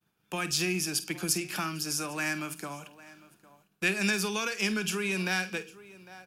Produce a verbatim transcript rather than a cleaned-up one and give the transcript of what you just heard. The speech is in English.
by Jesus because he comes as the Lamb of God. And there's a lot of imagery in that that